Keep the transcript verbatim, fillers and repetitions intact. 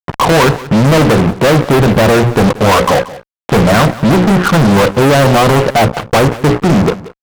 Of course, nobody does data better than Oracle. So now, you can train your A I models at twice the speed.